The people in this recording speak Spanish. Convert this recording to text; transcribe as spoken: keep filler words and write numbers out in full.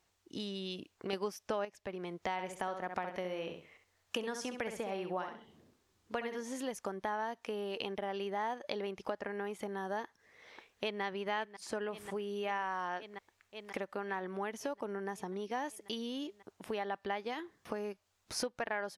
y me gustó experimentar esta otra parte de que no siempre sea igual. Bueno, entonces les contaba que en realidad el veinticuatro no hice nada. En Navidad solo fui a, creo que un almuerzo con unas amigas y fui a la playa. Fue súper raro,